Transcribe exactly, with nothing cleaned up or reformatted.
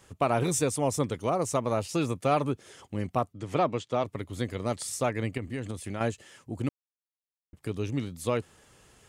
Para a recepção ao Santa Clara, sábado às seis da tarde, um empate deverá bastar para que os encarnados se sagrem campeões nacionais, o que não é época dois mil e dezoito.